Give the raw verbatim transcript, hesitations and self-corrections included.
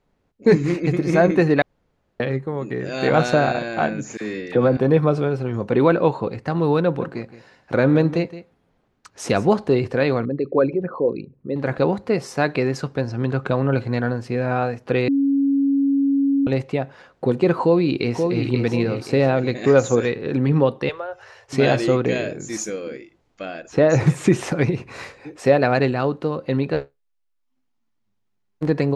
estresantes de la... Es como que te vas a, a- Ah, te sí. mantenés más o menos en lo mismo. Pero igual, ojo, está muy bueno porque realmente, si a vos te distrae igualmente cualquier hobby, mientras que a vos te saque de esos pensamientos que a uno le generan ansiedad, estrés, molestia, cualquier hobby es, es bienvenido. Sea lectura Sí. sobre el mismo tema, sea Marica, sobre... sí soy, parce, Sea, sí. sí soy, sea lavar el auto. En mi caso tengo